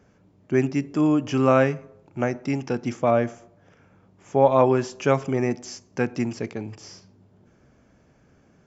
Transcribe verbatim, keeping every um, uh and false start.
twenty two July nineteen thirty five, four hours twelve minutes thirteen seconds.